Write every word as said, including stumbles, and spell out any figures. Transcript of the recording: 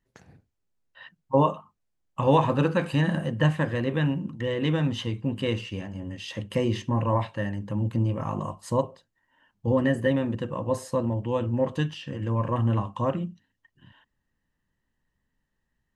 هو هو حضرتك هنا الدفع غالبا غالبا مش هيكون كاش، يعني مش هتكيش مرة واحدة، يعني انت ممكن يبقى على اقساط. وهو ناس دايما بتبقى باصة لموضوع المورتج اللي هو الرهن العقاري.